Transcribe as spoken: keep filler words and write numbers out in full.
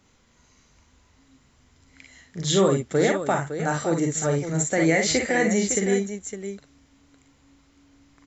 джой пеппа находит своих настоящих родителей